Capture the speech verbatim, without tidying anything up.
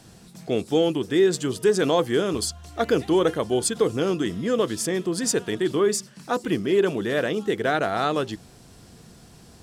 Compondo desde os dezenove anos, a cantora acabou se tornando, em mil novecentos e setenta e dois, a primeira mulher a integrar a ala de